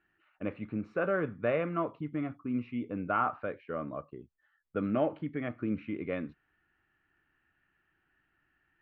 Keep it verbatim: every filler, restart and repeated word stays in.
And if you consider them not keeping a clean sheet in that fixture unlucky, them not keeping a clean sheet against